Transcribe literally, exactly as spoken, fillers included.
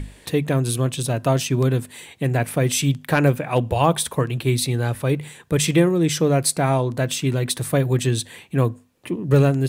takedowns as much as I thought she would have in that fight. She kind of outboxed Courtney Casey in that fight, but she didn't really show that style that she likes to fight, which is, you know, relentless